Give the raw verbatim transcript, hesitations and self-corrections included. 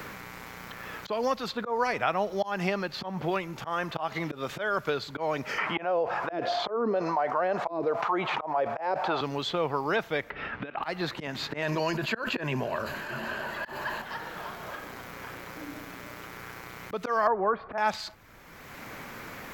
So I want this to go right. I don't want him at some point in time talking to the therapist going, you know, that sermon my grandfather preached on my baptism was so horrific that I just can't stand going to church anymore. But there are worse tasks